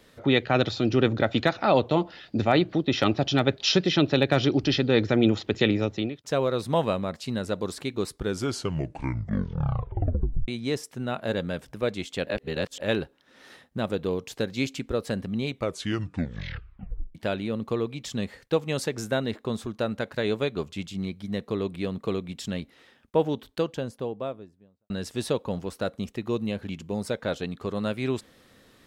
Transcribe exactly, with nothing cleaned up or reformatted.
Brakuje kadr, są dziury w grafikach, a oto dwa i pół tysiąca czy nawet trzy tysiące lekarzy uczy się do egzaminów specjalizacyjnych. Cała rozmowa Marcina Zaborskiego z prezesem okręgowym jest na R M F dwadzieścia kropka L. Nawet o czterdzieści procent mniej pacjentów szpitali onkologicznych. To wniosek z danych konsultanta krajowego w dziedzinie ginekologii onkologicznej. Powód to często obawy związane z wysoką w ostatnich tygodniach liczbą zakażeń koronawirusem.